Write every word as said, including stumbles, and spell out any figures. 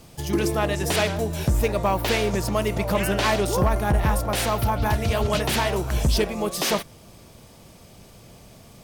Judas not a disciple. Thing about fame is money becomes an idol. So I gotta ask myself how badly I want a title. Should be more to yourself.